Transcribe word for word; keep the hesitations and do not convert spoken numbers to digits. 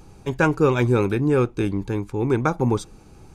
Anh tăng cường ảnh hưởng đến nhiều tỉnh, thành phố miền Bắc và một